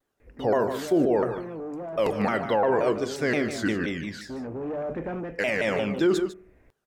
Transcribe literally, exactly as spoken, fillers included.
part four of my Gara of the Sand series. And this